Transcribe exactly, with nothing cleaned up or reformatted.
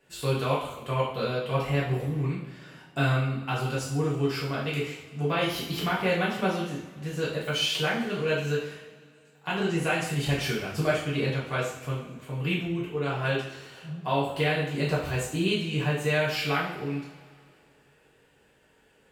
soll dort, dort, äh, dorther beruhen. Ähm, also das wurde wohl schon mal entwickelt. Wobei ich, ich mag ja manchmal so die, diese etwas schlankeren oder diese andere Designs finde ich halt schöner. Zum Beispiel die Enterprise von, vom Reboot oder halt auch gerne die Enterprise E, die halt sehr schlank und